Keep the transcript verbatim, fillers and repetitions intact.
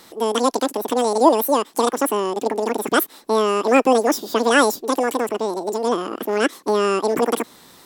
derrière quelqu'un qui connaissait très bien les lieux, mais aussi euh, qui avait la conscience euh, de tous les groupes de migrants qui étaient sur place. Et, euh, et moi, un peu naïvement, je suis arrivé là et je suis directement rentré dans ce qu'on appelle les jungles euh, à ce moment-là. Et, euh, et mon premier contact